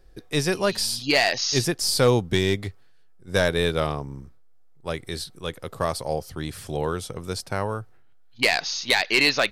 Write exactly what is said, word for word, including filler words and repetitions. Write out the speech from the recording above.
Is it like yes? Is it so big that it um like is like across all three floors of this tower? Yes, yeah, it is like